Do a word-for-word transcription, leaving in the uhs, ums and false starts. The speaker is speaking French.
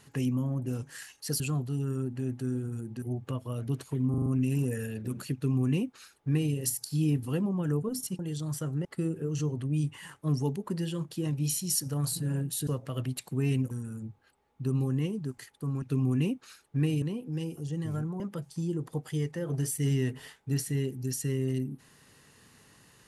paiement, de, c'est ce genre de, de, de, de- ou par euh, d'autres monnaies, euh, de crypto-monnaies. Mais ce qui est vraiment malheureux, c'est que les gens savent même qu'aujourd'hui, on voit beaucoup de gens qui investissent dans ce, ce soit par Bitcoin, euh, de monnaie, de crypto-monnaie, mais, mais Mhm. généralement, même pas qui est le propriétaire de ces, de ces, de ces,